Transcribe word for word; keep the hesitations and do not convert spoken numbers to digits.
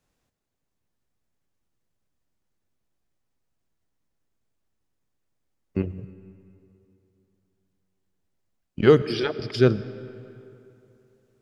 Hı hı. Yok, güzel, güzel.